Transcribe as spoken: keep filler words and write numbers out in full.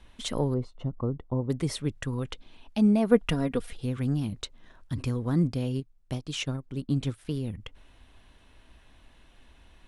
She always chuckled over this retort and never tired of hearing it, until one day Betty sharply interfered.